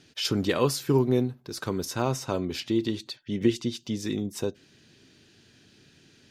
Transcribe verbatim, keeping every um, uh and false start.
Schon die Ausführungen des Kommissars haben bestätigt, wie wichtig diese Initiative ist.